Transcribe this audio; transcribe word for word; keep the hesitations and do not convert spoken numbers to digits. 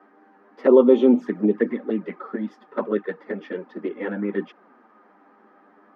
Television significantly decreased public attention to the animated